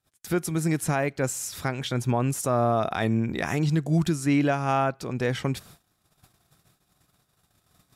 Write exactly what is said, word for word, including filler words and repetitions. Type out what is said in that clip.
es wird so ein bisschen gezeigt, dass Frankensteins Monster ein, ja, eigentlich eine gute Seele hat und der schon